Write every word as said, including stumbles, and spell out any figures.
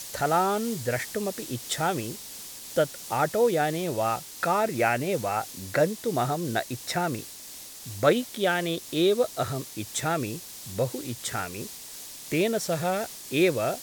स्थलान् द्रष्टुमपि इच्छामि तत् आटोयाने वा कार्याने वा गन्तुमहं न इच्छामि बैक्याने एव अहम् इच्छामि बहु इच्छामि तेन सह एव